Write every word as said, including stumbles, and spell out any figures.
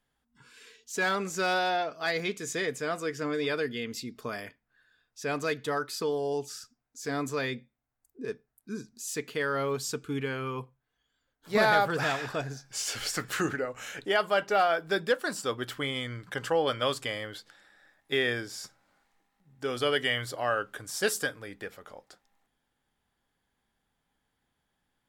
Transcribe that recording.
Sounds, uh, I hate to say it, sounds like some of the other games you play. Sounds like Dark Souls. Sounds like uh, Sekiro, Saputo, yeah, whatever that was. Saputo. Yeah, but uh, the difference, though, between Control and those games is those other games are consistently difficult.